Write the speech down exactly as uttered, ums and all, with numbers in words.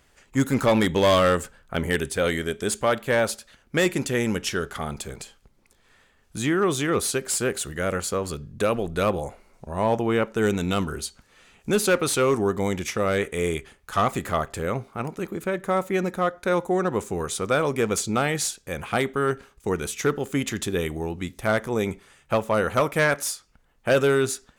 You can call me Blarv. I'm here to tell you that this podcast may contain mature content. zero zero six six, we got ourselves a double-double. We're all the way up there in the numbers. In this episode, we're going to try a coffee cocktail. I don't think we've had coffee in the cocktail corner before, so that'll give us nice and hyper for this triple feature today, where we'll be tackling Hellfire Hellcats, Heathers,